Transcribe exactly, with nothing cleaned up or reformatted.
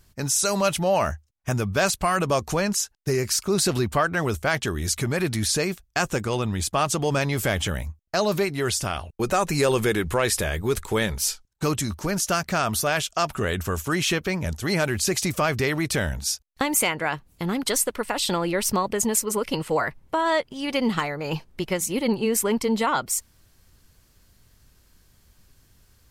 and so much more. And the best part about Quince, they exclusively partner with factories committed to safe, ethical, and responsible manufacturing. Elevate your style without the elevated price tag with Quince. Go to quince.com slash upgrade for free shipping and three sixty-five day returns. I'm Sandra, and I'm just the professional your small business was looking for. But you didn't hire me because you didn't use LinkedIn Jobs.